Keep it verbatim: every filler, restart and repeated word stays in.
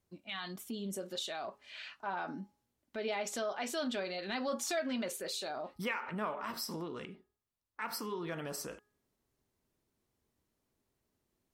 and themes of the show. Um, but yeah, I still I still enjoyed it, and I will certainly miss this show. Yeah, no, absolutely. Absolutely going to miss it.